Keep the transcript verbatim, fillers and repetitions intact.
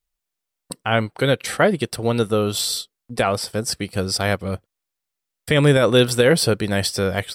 I'm going to try to get to one of those Dallas events because I have a family that lives there, so it'd be nice to actually